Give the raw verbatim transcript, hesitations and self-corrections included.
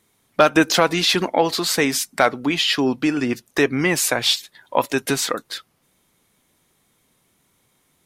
But the tradition also says that we should believe the message of the desert.